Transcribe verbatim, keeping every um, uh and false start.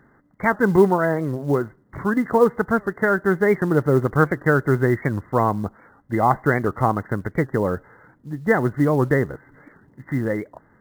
Captain Boomerang was pretty close to perfect characterization, but if there was a perfect characterization from the Ostrander comics in particular, yeah, it was Viola Davis. She's a